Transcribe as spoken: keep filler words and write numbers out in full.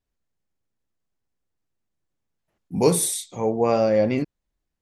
بص هو يعني